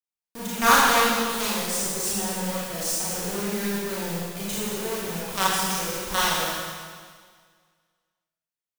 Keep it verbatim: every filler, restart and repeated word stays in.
We do not like the mechanics of this metamorphosis of an ordinary room into an ordinary concentrated power.